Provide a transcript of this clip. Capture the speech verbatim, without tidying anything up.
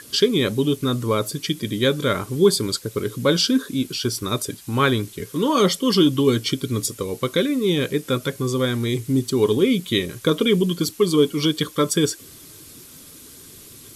Решения будут на двадцать четыре ядра, восемь из которых больших и шестнадцать маленьких. Ну а что же до четырнадцатого поколения? Это так называемые Meteor Lake, которые будут использовать уже техпроцесс